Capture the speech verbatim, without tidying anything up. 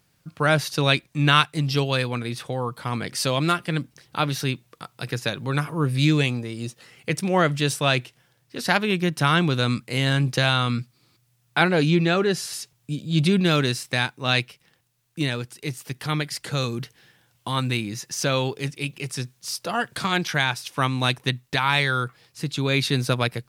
pressed to like not enjoy one of these horror comics. So I'm not going to, obviously, like I said, we're not reviewing these. It's more of just like, just having a good time with them. And um, I don't know, you notice, you do notice that like, you know, it's it's the comics code on these. So it, it it's a stark contrast from like the dire situations of like a